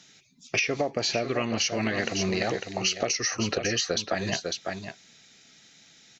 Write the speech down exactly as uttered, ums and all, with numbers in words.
Això va passar durant la Segona Guerra Mundial als passos fronterers d'Espanya.